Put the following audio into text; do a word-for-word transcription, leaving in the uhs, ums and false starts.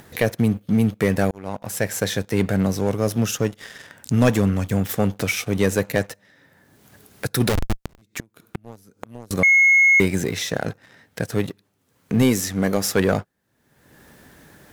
mint, mint például a, a szex esetében az orgazmus, hogy nagyon-nagyon fontos, hogy ezeket tudatosítsuk mozgalmi végzéssel. Tehát, hogy nézzük meg azt, hogy a